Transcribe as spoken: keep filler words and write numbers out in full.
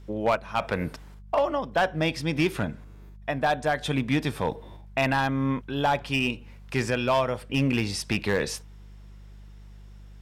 what happened. Oh no, that makes me different. And that's actually beautiful. And I'm lucky because a lot of English speakers